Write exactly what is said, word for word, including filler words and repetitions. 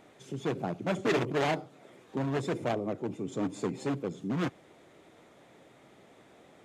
sociedade. Mas, por outro lado, quando você fala na construção de seiscentas mil